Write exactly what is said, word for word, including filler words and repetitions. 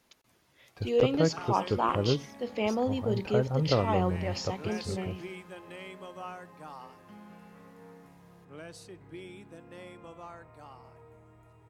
During this potlatch, the family would give the child their second name. Blessed be the name of our God.